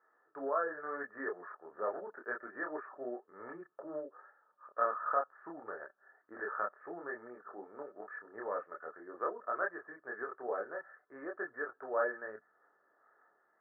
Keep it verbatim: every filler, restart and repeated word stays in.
интеллектуальную девушку. Зовут эту девушку Мику э, Хацуне. Или Хацуне Мику, ну, в общем, неважно, как ее зовут. Она действительно виртуальная, и это виртуальная